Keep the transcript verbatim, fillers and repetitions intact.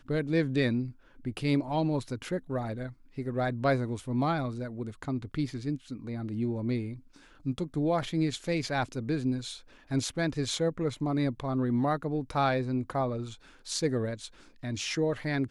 Bert lived in, became almost a trick rider. He could ride bicycles for miles that would have come to pieces instantly under you or me, and took to washing his face after business, and spent his surplus money upon remarkable ties and collars, cigarettes, and shorthand